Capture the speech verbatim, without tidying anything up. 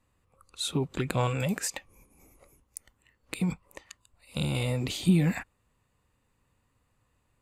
So click on next. Okay, and here